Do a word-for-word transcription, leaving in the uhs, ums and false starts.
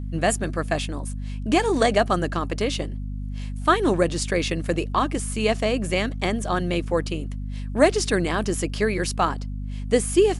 investment professionals. Get a leg up on the competition. Final registration for the August C F A exam ends on May fourteenth. Register now to secure your spot. The C F